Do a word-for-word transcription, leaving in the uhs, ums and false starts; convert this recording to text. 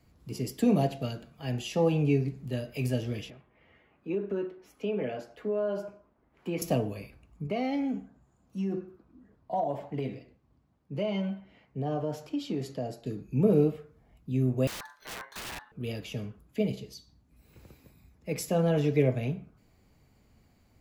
This is too much, but I'm showing you the exaggeration. You put stimulus towards distal way, then you off leave it. Then nervous tissue starts to move, you wait, reaction finishes. External jugular vein.